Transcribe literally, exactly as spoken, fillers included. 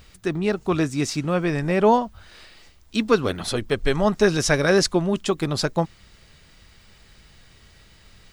Este miércoles diecinueve de enero. Y pues bueno, soy Pepe Montes, les agradezco mucho que nos acompañen.